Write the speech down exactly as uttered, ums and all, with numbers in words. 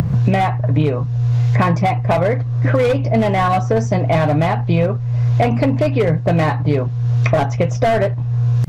Map view. Content covered. Create an analysis and add a map view, and configure the map view. Let's get started.